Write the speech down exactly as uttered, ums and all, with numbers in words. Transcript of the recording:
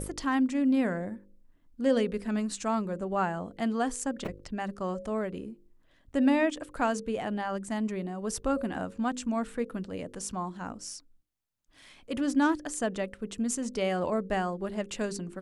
As the time drew nearer, Lily becoming stronger the while and less subject to medical authority, the marriage of Crosby and Alexandrina was spoken of much more frequently at the small house. It was not a subject which Missus Dale or Bell would have chosen for